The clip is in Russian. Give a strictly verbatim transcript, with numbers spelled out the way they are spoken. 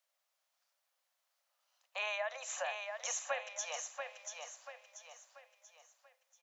Эй, Алиса, диспепти, диспепти, диспепти, диспепти, диспепти.